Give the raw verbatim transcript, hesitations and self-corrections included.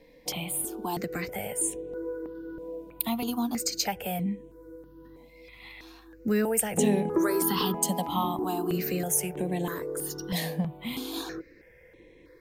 Notice where the breath is. I really want us to check in. We always like to race ahead to the part where we feel super relaxed.